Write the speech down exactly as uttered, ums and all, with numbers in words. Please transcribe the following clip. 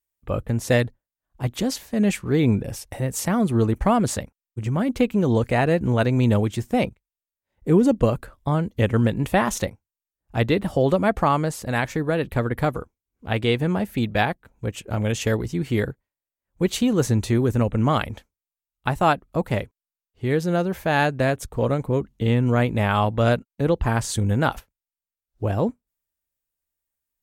book and said, "I just finished reading this and it sounds really promising. Would you mind taking a look at it and letting me know what you think?" It was a book on intermittent fasting. I did hold up my promise and actually read it cover to cover. I gave him my feedback, which I'm going to share with you here, which he listened to with an open mind. I thought, okay, here's another fad that's quote unquote in right now, but it'll pass soon enough. Well,